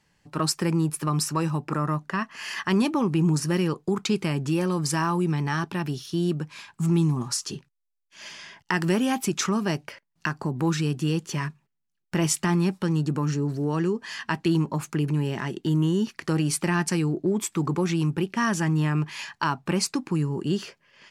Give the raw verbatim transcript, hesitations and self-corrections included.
prostredníctvom svojho proroka a nebol by mu zveril určité dielo v záujme nápravy chýb v minulosti. Ak veriaci človek, ako Božie dieťa, prestane plniť Božiu vôľu a tým ovplyvňuje aj iných, ktorí strácajú úctu k Božím prikázaniam a prestupujú ich,